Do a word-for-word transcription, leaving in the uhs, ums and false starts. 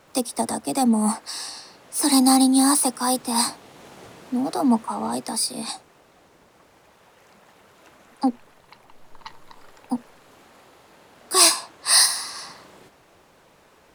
ってきただけでもそれなりに汗かいて喉も渇いたし。